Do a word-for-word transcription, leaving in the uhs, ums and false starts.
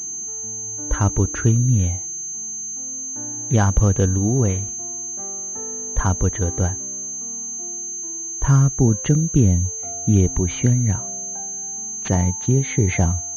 它不吹灭；压迫的芦苇，它不折断。它不争辩，也不喧嚷，在街市上